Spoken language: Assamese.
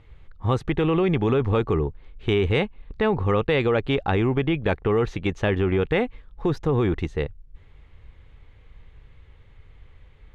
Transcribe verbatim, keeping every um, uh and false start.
হস্পিটেললৈ নিবলৈ ভয় কৰোঁ, সেয়েহে তেওঁ ঘৰতে এগৰাকী আয়ুৰ্বেদিক ডাক্তৰৰ চিকিৎসাৰ জৰিয়তে সুস্থ হৈ উঠিছে।